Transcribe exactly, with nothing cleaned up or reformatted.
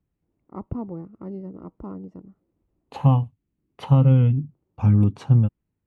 아파 뭐야? 아니잖아. 아파 아니잖아. 차, 차를 발로 차면